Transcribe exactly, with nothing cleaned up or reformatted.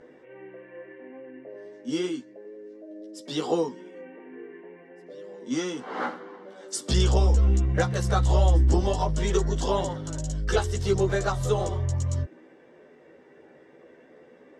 Yeah, Spiro. Yeah, Spiro. La caisse quatre ans, poumon rempli de goudron. Classifié mauvais garçon.